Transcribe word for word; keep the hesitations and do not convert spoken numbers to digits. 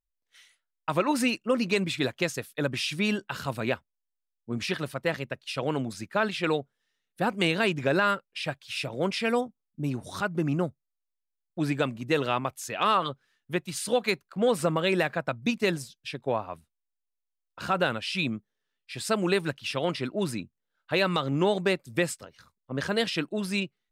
אבל עוזי לא ניגן בשביל הכסף, אלא בשביל החוויה. הוא המשיך לפתח את הכישרון המוזיקלי שלו, ועד מהרה התגלה שהכישרון שלו מיוחד במינו. עוזי גם גידל רעמת שיער ותסרוקת כמו זמרי להקת הביטלס שכה אהב. אחד האנשים ששמו לב לכישרון של עוזי היה מר נורברט וסטרייך, המחנך של עוזי